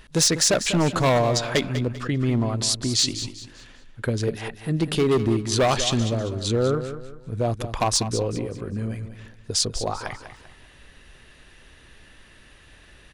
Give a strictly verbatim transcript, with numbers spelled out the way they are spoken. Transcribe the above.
This exceptional cause heightened the premium on specie, because it indicated the exhaustion of our reserve without the possibility of renewing the supply.